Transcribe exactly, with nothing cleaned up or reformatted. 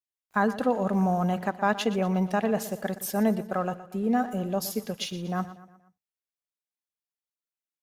Altro ormone capace di aumentare la secrezione di prolattina è l'ossitocina.